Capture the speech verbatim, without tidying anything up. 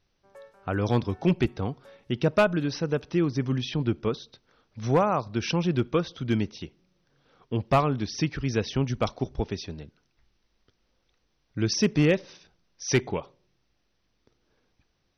à le rendre compétent et capable de s'adapter aux évolutions de poste, voire de changer de poste ou de métier. On parle de sécurisation du parcours professionnel. Le C P F, c'est quoi ?